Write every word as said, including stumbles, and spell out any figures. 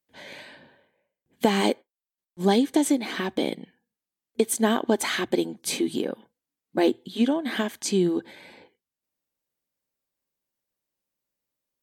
that life doesn't happen. It's not what's happening to you, right? You don't have to